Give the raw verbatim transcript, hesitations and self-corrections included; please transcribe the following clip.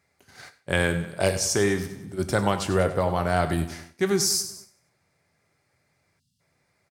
and uh, save the ten months you were at Belmont Abbey. Give us